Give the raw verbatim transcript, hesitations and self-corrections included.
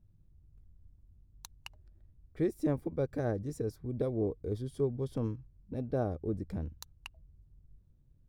Christianfo bɛkaa Jesus wu da wɔ asuso bosom ne da a odi kan.